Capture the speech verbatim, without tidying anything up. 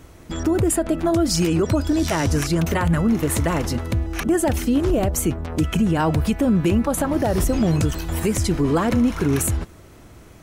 Toda essa tecnologia e oportunidades de entrar na universidade? Desafie Niepce e crie algo que também possa mudar o seu mundo. Vestibular Unicruz.